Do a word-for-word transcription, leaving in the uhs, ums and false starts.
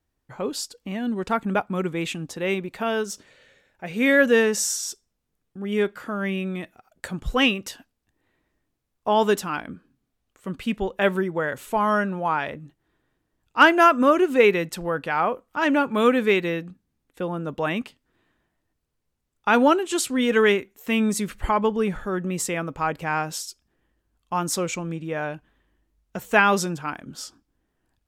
host, and we're talking about motivation today because I hear this reoccurring complaint all the time from people everywhere, far and wide. I'm not motivated to work out. I'm not motivated, fill in the blank. I want to just reiterate things you've probably heard me say on the podcast, on social media, a thousand times.